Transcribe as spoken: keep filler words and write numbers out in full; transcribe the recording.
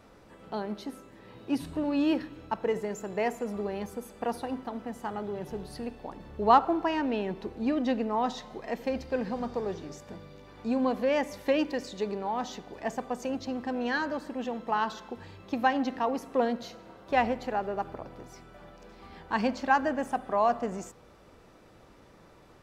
antes, excluir a presença dessas doenças para só então pensar na doença do silicone. O acompanhamento e o diagnóstico é feito pelo reumatologista. E uma vez feito esse diagnóstico, essa paciente é encaminhada ao cirurgião plástico que vai indicar o explante, que é a retirada da prótese. A retirada dessa prótese